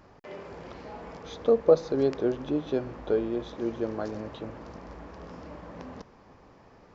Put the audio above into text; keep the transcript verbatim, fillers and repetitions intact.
что посоветуешь детям то есть людям маленьким